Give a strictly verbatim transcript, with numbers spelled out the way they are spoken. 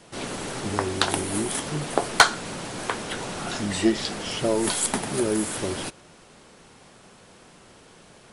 Daí isso. And this south very close.